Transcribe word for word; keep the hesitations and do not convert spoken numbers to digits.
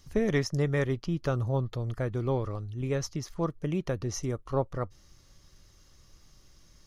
Feris nemerititan honton kaj doloron, li estis forpelita de sia propra